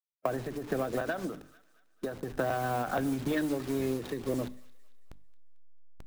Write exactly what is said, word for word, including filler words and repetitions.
parece que se va aclarando. Ya se está admitiendo que se conoce